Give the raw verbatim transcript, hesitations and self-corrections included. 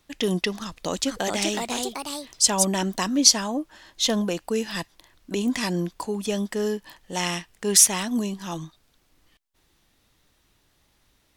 trường trung học tổ chức ở đây. Sau năm tám mươi sáu, sân bị quy hoạch biến thành khu dân cư là cư xá Nguyên Hồng.